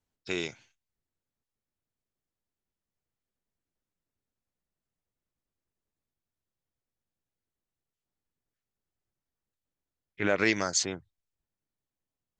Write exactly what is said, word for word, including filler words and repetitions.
Sí, y la rima, sí.